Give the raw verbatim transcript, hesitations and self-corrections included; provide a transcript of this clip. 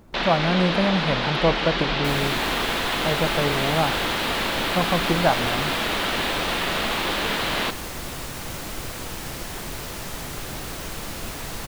ก่อนหน้านี้ก็ยังเห็นทำตัวปกติดีใครจะไปรู้อ่ะว่าเขาคิดแบบนั้น